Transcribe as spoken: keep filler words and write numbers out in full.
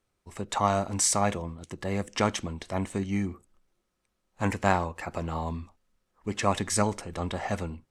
for Tyre and Sidon at the day of judgment than for you. And thou, Capernaum, which art exalted unto heaven,